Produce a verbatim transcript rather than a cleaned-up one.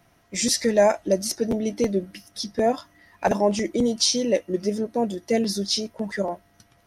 Jusque-là, la disponibilité de BitKeeper avait rendu inutile le développement de tels outils concurrents.